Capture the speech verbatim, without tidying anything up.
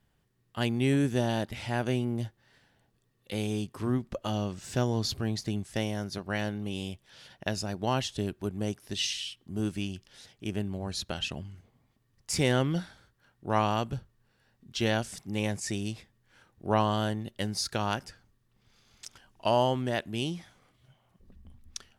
I knew that having a group of fellow Springsteen fans around me as I watched it would make the sh- movie even more special. Tim, Rob, Jeff, Nancy, Ron, and Scott all met me